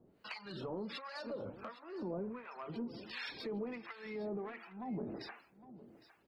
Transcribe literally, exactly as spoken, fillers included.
in the zone forever. I will, I will. I've just been waiting for the, uh, the right moment.